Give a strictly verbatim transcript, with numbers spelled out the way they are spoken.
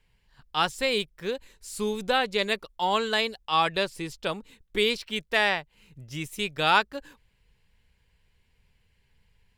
असें इक सुविधाजनक ऑनलाइन आर्डर सिस्टम पेश कीता ऐ जिस्सी गाह्क